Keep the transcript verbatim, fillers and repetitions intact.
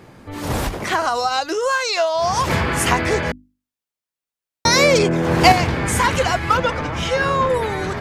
変わるわよ。さくえさくらももこヒュー